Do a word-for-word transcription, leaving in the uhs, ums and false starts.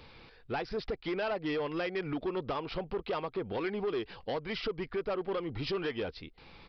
লাইসেন্সটা কেনার আগে অনলাইনের লুকোনো দাম সম্পর্কে আমাকে বলেনি বলে অদৃশ্য বিক্রেতার উপর আমি ভীষণ রেগে আছি।